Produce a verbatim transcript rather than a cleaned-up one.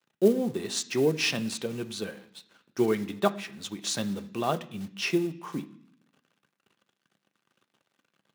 All this George Shenstone observes, drawing deductions which send the blood in chill creep.